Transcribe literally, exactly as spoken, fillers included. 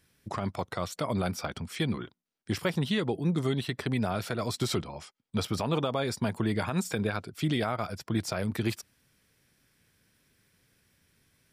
Crime Podcast der Online-Zeitung vier null. Wir sprechen hier über ungewöhnliche Kriminalfälle aus Düsseldorf. Und das Besondere dabei ist mein Kollege Hans, denn der hat viele Jahre als Polizei- und Gerichts